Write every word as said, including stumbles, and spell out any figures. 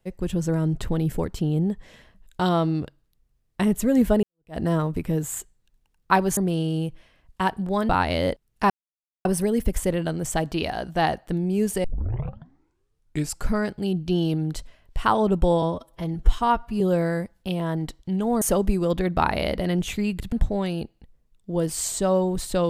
which was around twenty fourteen. Um, and it's really funny to look at now because I was, for me, at one by it, I, I was really fixated on this idea that the music is currently deemed palatable and popular and normal. So bewildered by it and intrigued. Point was so, so